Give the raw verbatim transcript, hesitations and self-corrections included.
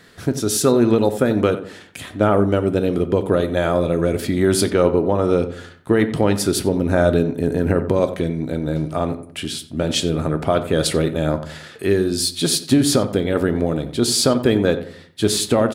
It's a silly little thing, but I cannot remember the name of the book right now that I read a few years ago, but one of the great points this woman had in, in, in her book, and, and, and on, she's mentioned it on her podcast right now, is just do something every morning. Just something that just starts